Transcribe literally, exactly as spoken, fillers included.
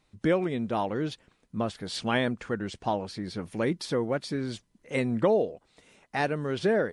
billion dollars. Musk has slammed Twitter's policies of late, so what's his end goal? Adam Mosseri